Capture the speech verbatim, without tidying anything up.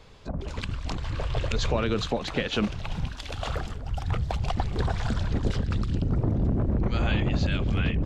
That's quite a good spot to catch them. Behave yourself, mate.